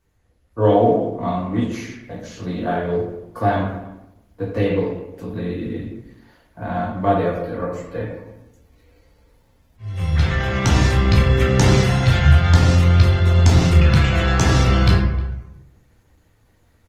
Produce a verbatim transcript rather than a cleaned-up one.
row on which actually I will clamp the table to the uh, body of the rupture table.